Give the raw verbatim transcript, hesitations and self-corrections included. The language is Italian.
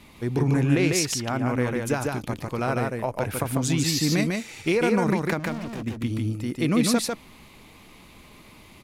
i Brunelleschi hanno realizzato in particolare opere famosissime, erano riccamente dipinti e noi sappiamo